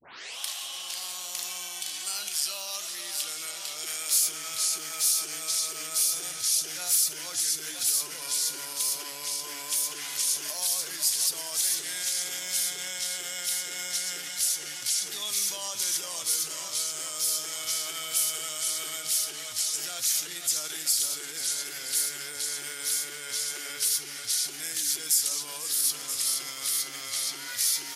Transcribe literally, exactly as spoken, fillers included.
من زار میزنم در پای نجات آه ستاره دنبال داره من زخمی تری سره نیزه سوار من